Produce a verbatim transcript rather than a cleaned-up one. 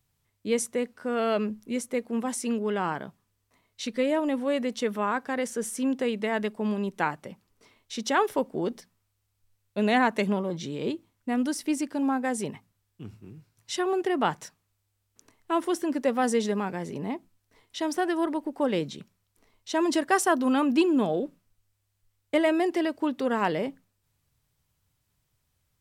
este că este cumva singulară și că ei au nevoie de ceva care să simtă ideea de comunitate. Și ce am făcut în era tehnologiei, ne-am dus fizic în magazine. Uh-huh. Și am întrebat. Am fost în câteva zeci de magazine și am stat de vorbă cu colegii. Și am încercat să adunăm din nou elementele culturale